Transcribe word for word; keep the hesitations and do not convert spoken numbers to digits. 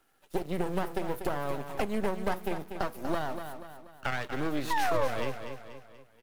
Yet you know nothing of dying, and you know nothing of love. Alright, the movie's Troy.